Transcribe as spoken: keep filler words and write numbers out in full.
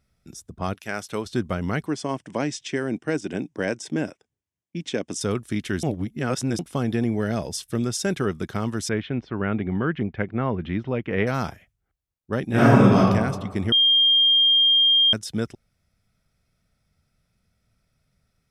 It's the podcast hosted by Microsoft Vice Chair and President Brad Smith. Each episode features what we won't find anywhere else from the center of the conversation surrounding emerging technologies like A I. Right now on the podcast, you can hear Brad Smith.